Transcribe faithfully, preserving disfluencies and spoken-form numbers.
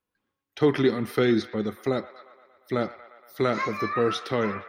Totally unfazed by the flap, flap, flap of the burst tire.